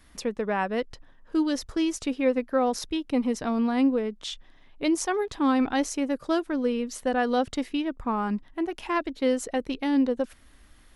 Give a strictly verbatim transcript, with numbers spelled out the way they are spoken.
answered the rabbit, who was pleased to hear the girl speak in his own language. "In summertime I see the clover leaves that I love to feed upon, and the cabbages at the end of the